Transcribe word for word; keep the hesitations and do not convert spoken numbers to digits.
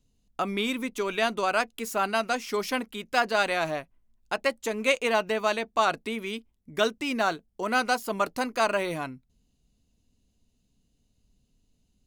ਅਮੀਰ ਵਿਚੋਲਿਆਂ ਦੁਆਰਾ ਕਿਸਾਨਾਂ ਦਾ ਸ਼ੋਸ਼ਣ ਕੀਤਾ ਜਾ ਰਿਹਾ ਹੈ ਅਤੇ ਚੰਗੇ ਇਰਾਦੇ ਵਾਲੇ ਭਾਰਤੀ ਵੀ ਗ਼ਲਤੀ ਨਾਲ ਉਨ੍ਹਾਂ ਦਾ ਸਮਰਥਨ ਕਰ ਰਹੇ ਹਨ।